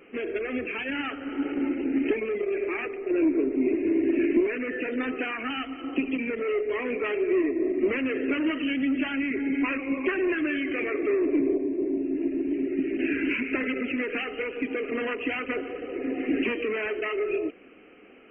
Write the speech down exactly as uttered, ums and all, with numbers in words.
मैं कलम उठाया, तुमने मेरे हाथ कलम कर दिए। मैंने चलना चाहा कि तुमने मेरे पाँव काट दिए। मैंने सर्वत लेनी चाही और तुमने मेरी कमर तोड़ दी। हत्ता के पिछले सात दस की तरफ नवा सियासत जो तुम्हें आज